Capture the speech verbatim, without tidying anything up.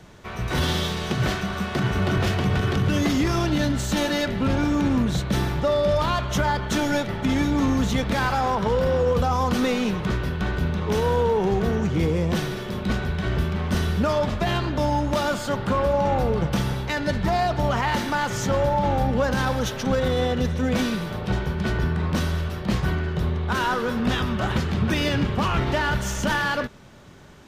The Union City blues, though I tried to refuse, you got a hold on me, oh yeah. November was so cold, and the devil had my soul when I was twenty-three. I remember being parked outside of